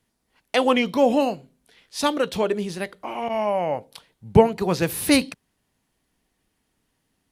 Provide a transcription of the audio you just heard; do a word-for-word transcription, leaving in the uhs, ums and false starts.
And when you go home, somebody told him, he's like, oh, Bonke was a fake